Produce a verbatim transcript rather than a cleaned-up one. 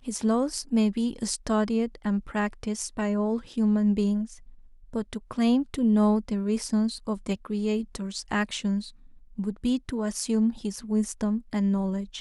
His laws may be studied and practiced by all human beings, but to claim to know the reasons of the Creator's actions would be to assume his wisdom and knowledge.